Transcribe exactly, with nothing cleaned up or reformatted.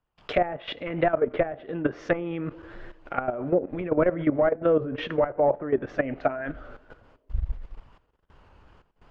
Cache and Dalvik Cache in the same, uh, you know, whenever you wipe those, it should wipe all three at the same time.